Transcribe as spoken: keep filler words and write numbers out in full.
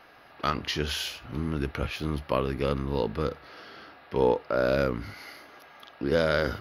anxious, and my depression's bad again a little bit. But um, yeah,